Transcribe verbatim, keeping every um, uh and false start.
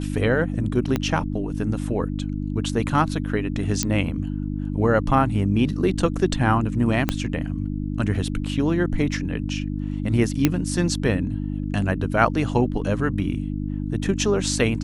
fair and goodly chapel within the fort, which they consecrated to his name, whereupon he immediately took the town of New Amsterdam under his peculiar patronage, and he has even since been, and I devoutly hope will ever be, the tutelar saint